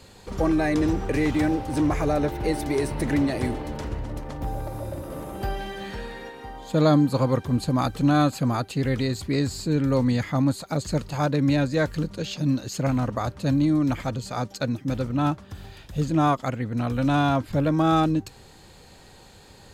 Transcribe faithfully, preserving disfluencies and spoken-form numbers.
أونلاين راديون زم حلالف إس بي إس تقرنيا إيو سلام زغبركم سمعتنا سمعتي راديو إس بي إس لومي حامس عصرت حدا ميازيا كلت أشحن عسران أربعة تنيو نحد ساعات نحمد بنا حزنا قربنا لنا فلما نت